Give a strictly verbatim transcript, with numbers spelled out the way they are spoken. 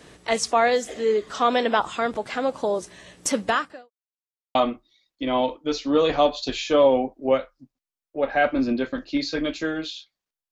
As far as the comment about harmful chemicals, tobacco. Um, you know, this really helps to show what what happens in different key signatures